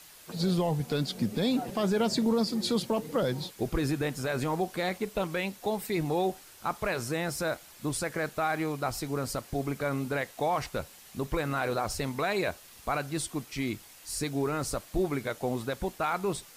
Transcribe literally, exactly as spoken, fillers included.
exorbitantes que tem, fazer a segurança dos seus próprios prédios. O presidente Zezinho Albuquerque também confirmou a presença do secretário da Segurança Pública, André Costa, no plenário da Assembleia para discutir segurança pública com os deputados